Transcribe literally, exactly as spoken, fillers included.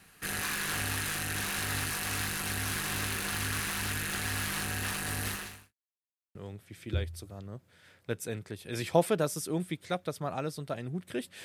Irgendwie vielleicht sogar, ne? Letztendlich. Also ich hoffe, dass es irgendwie klappt, dass man alles unter einen Hut kriegt.